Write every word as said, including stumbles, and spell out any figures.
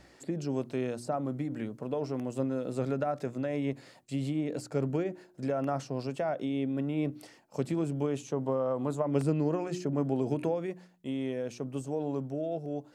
Досліджувати саме Біблію, продовжуємо заглядати в неї, в її скарби для нашого життя. І мені хотілося б, щоб ми з вами занурились, щоб ми були готові і щоб дозволили Богу